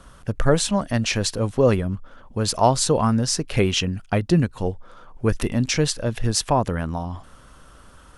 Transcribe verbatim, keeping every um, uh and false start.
The personal interest of William was also on this occasion identical with the interest of his father-in-law.